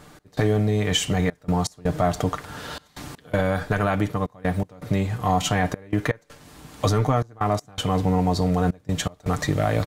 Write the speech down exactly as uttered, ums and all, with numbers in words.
jönni, és megértem azt, hogy a pártok legalább itt meg akarják mutatni a saját erejüket. Az önkormányzati választáson azt gondolom azonban ennek nincs alternatívája.